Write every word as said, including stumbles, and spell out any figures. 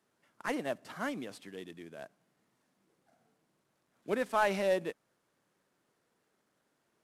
I didn't have time yesterday to do that. What if I had